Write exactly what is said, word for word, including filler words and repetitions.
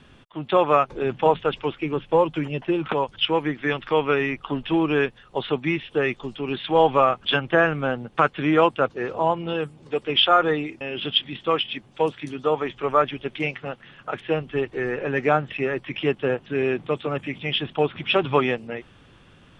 Kultowa postać polskiego sportu i nie tylko, człowiek wyjątkowej kultury osobistej, kultury słowa, dżentelmen, patriota. On do tej szarej rzeczywistości Polski Ludowej wprowadził te piękne akcenty, elegancję, etykietę, to co najpiękniejsze z Polski przedwojennej.